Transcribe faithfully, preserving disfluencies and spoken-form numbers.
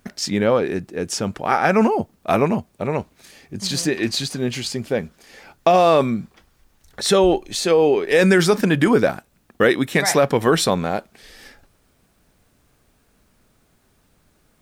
you know, at, at some point. I, I don't know. I don't know. I don't know. It's mm-hmm. just it's just an interesting thing. Um, so so and there's nothing to do with that, right? We can't right. slap a verse on that.